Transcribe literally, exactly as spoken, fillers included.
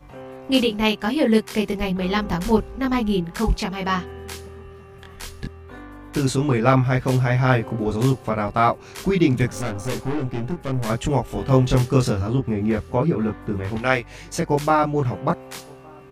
Nghị định này có hiệu lực kể từ ngày mười lăm tháng một năm hai nghìn không trăm hai mươi ba. Từ số mười lăm trên hai nghìn không trăm hai mươi hai của Bộ Giáo dục và Đào tạo quy định việc giảng dạy khối lượng kiến thức văn hóa trung học phổ thông trong cơ sở giáo dục nghề nghiệp có hiệu lực từ ngày hôm nay sẽ có ba môn học bắt